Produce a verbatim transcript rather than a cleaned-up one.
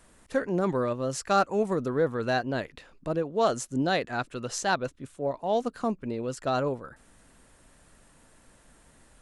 A certain number of us got over the river that night, but it was the night after the Sabbath before all the company was got over.